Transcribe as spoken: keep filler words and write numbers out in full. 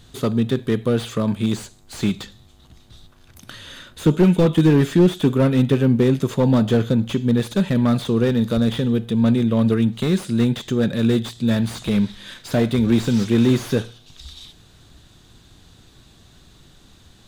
submitted papers from his seat. Supreme Court today refused to grant interim bail to former Jharkhand Chief Minister Hemant Soren in connection with the money laundering case linked to an alleged land scam, citing recent release